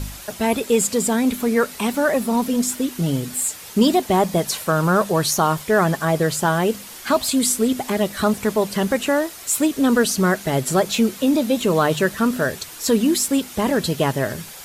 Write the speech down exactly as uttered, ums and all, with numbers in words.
A bed is designed for your ever-evolving sleep needs. Need a bed that's firmer or softer on either side? Helps you sleep at a comfortable temperature? Sleep Number smart beds let you individualize your comfort, so you sleep better together.